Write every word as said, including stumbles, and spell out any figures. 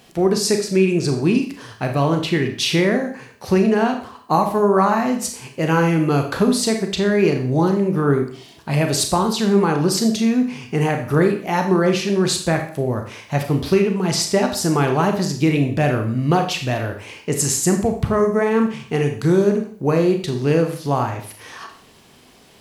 Four to six meetings a week. I volunteer to chair, clean up, offer rides, and I am a co-secretary in one group. I have a sponsor whom I listen to and have great admiration and respect for. Have completed my steps and my life is getting better, much better. It's a simple program and a good way to live life.